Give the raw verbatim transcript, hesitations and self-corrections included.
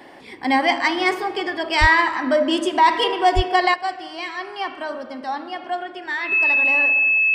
અને હવે અહીંયા શું કીધું તો કે આ બીજી બાકીની બધી કલાક હતી એ અન્ય પ્રવૃત્તિ, તો અન્ય પ્રવૃત્તિમાં આઠ કલાક એટલે